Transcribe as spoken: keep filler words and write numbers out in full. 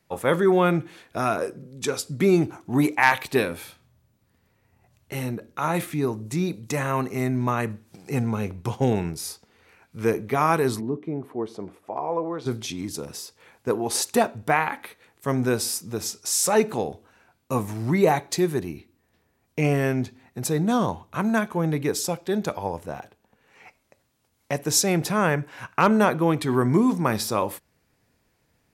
everyone uh, just being reactive. And I feel deep down in my in my bones that God is looking for some followers of Jesus that will step back from this, this cycle of reactivity and, and say, no, I'm not going to get sucked into all of that. At the same time, I'm not going to remove myself